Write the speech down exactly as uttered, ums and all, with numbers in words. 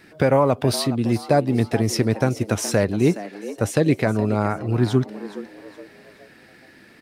però la possibilità di mettere insieme tanti tasselli, tasselli che hanno una, un risultato